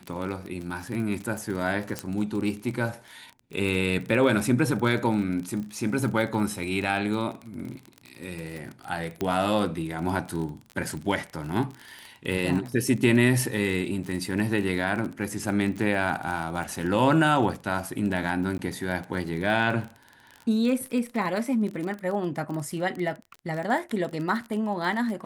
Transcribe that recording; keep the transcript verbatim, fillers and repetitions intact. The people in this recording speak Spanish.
todos los, y más en estas ciudades que son muy turísticas. Eh, pero bueno, siempre se puede con, siempre se puede conseguir algo eh, adecuado, digamos, a tu presupuesto, ¿no? Eh, no Claro. sé si tienes eh, intenciones de llegar precisamente a, a Barcelona o estás indagando en qué ciudades puedes llegar. Y es, es claro, esa es mi primera pregunta, como si va- la, la verdad es que lo que más tengo ganas de